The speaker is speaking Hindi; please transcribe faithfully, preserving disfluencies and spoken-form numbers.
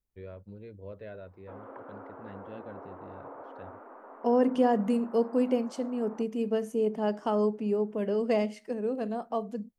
रहे हो आप, मुझे बहुत याद आती है यार, अपन कितना एंजॉय करते थे यार उस टाइम। और क्या दिन, और कोई टेंशन नहीं होती थी, बस ये था खाओ पियो पढ़ो ऐश करो, है ना। अब